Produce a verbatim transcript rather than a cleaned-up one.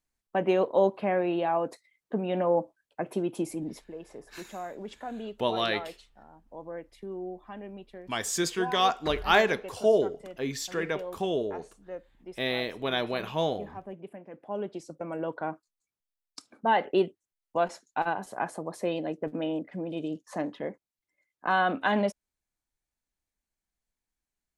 but they all carry out communal activities in these places, which are which can be but quite like, large, uh, over two hundred meters. My sister wide, got like I had a cold, a straight up cold, the, and when I went home, you have like different typologies of the Maloca, but it was as as I was saying, like the main community center, um, and.